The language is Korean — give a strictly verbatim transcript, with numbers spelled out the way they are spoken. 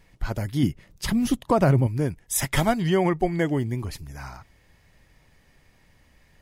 바닥이 참숯과 다름없는 새카만 위용을 뽐내고 있는 것입니다.